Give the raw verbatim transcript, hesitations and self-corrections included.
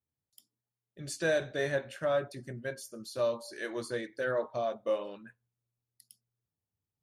Instead, they had tried to convince themselves it was a theropod bone.